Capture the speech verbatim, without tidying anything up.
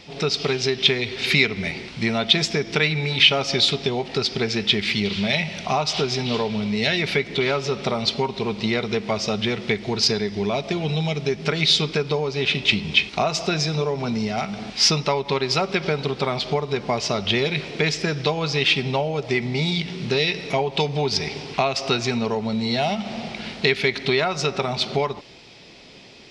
optsprezece firme. Din aceste trei mii șase sute optsprezece firme, astăzi în România efectuează transport rutier de pasageri pe curse regulate un număr de trei sute douăzeci și cinci. Astăzi în România sunt autorizate pentru transport de pasageri peste douăzeci și nouă de mii de autobuze. Astăzi în România efectuează transport